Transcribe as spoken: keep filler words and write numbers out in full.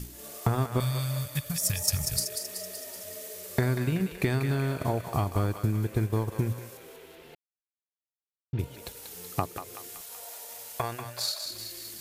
aber etwas Seltsames. Er lehnt gerne auch Arbeiten mit den Worten nicht ab. Und